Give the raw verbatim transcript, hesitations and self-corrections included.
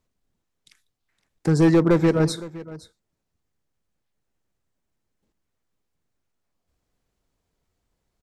Entonces yo prefiero eso.